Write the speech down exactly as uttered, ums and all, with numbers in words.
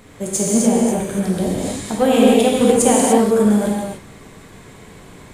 വെച്ചത് ചേർത്ത് കൊടുക്കുന്നുണ്ട്. അപ്പോൾ ഏലക്ക പൊടി ചേർത്ത് കൊടുക്കുന്നവർ